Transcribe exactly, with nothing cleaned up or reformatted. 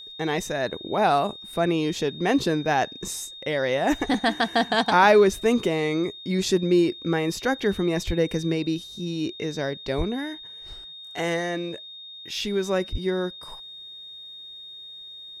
And I said, well, funny you should mention that area. I was thinking you should meet my instructor from yesterday because maybe he is our donor. And she was like, you're cr-